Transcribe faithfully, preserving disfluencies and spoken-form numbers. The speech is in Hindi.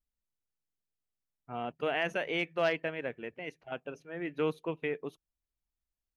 हाँ तो ऐसा एक दो आइटम ही रख लेते हैं स्टार्टर्स में भी, जो उसको फिर उस